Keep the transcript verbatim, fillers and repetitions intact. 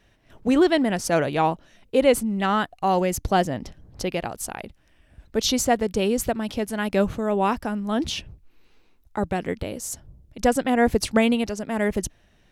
We live in Minnesota, y'all. It is not always pleasant to get outside. But she said the days that my kids and I go for a walk on lunch are better days. It doesn't matter if it's raining. It doesn't matter if it's